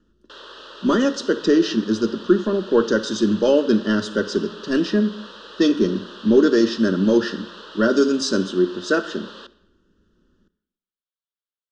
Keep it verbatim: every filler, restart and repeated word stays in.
My expectation is that the prefrontal cortex is involved in aspects of attention, thinking, motivation, and emotion, rather than sensory perception.